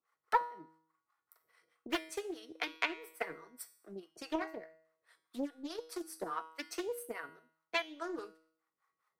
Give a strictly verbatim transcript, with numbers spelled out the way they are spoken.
The T and N sounds meet together. You need to stop the T sound and move